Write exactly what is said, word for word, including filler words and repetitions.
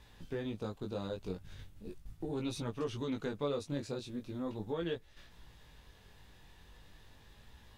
stepeni, tako da, eto, u odnosu na prošlu godinu kad je padao sneg, sad će biti mnogo bolje.